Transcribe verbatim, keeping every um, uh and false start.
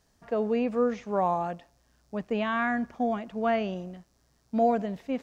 a weaver's rod, with the iron point weighing more than fifty